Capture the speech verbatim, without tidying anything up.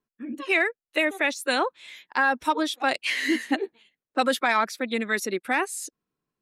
Here, they're fresh still. Uh, published by published by Oxford University Press.